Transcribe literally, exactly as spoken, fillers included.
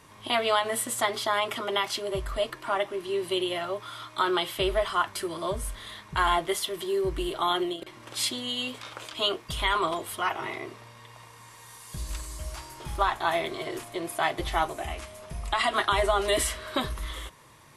Hey everyone, this is Sunshine coming at you with a quick product review video on my favorite hot tools. Uh, this review will be on the Chi Pink Camo Flat Iron. The flat iron is inside the travel bag. I had my eyes on this